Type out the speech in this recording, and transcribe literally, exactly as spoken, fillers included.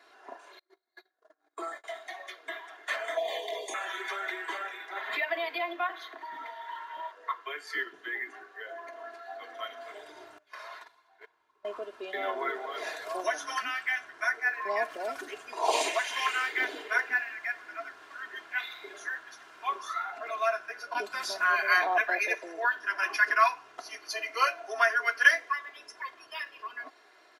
Do you have any idea on your box? What's your biggest regret? I'm trying to tell you. They could have been. You know what it was? What's going on, guys? We're back at it again. Yeah, okay. What's going on, guys? We're back at it again with another review. Dessert, Mister Books. I've heard a lot of things about this. Uh, I've never ate it before, and I'm going to check it out. See if it's any good. Who am I here with today? Hi, my name's Kathy. I'm the owner.